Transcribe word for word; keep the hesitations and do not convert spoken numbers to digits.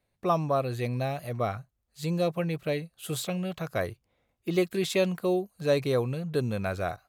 Plumber जेंना एबा जिंगाफोरनिफ्राय सुस्रांनो थाखाय इलेक्ट्रिशियानखौ जायगायावनो दोन्नो नाजा।